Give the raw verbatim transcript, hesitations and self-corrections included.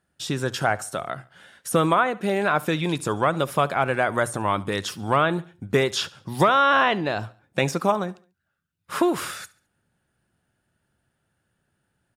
She's a track star. So in my opinion, I feel you need to run the fuck out of that restaurant, bitch. Run, bitch, run! Thanks for calling. Whew.